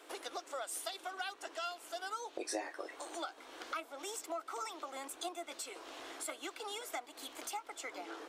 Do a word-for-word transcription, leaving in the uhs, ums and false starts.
We could look for a safer route to Gull Citadel? Exactly. Look, I've released more cooling balloons into the tube, so you can use them to keep the temperature down.